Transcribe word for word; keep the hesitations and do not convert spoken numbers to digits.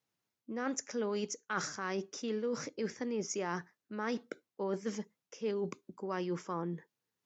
Nantclwyd achau Culhwch Ewthanesia Maip Wddf Ciwb Gwaywffon.